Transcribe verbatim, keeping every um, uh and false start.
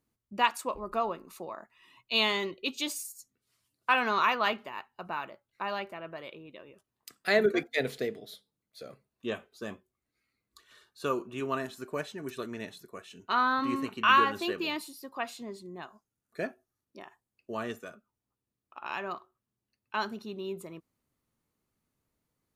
that's what we're going for. And it just, I don't know. I like that about it. I like that about it, A E W. I am a big fan of stables. So yeah, same. So do you want to answer the question, or would you like me to answer the question? Um, do you think he'd be good I in a think stable? The answer to the question is no. Okay. Yeah. Why is that? I don't, I don't think he needs any.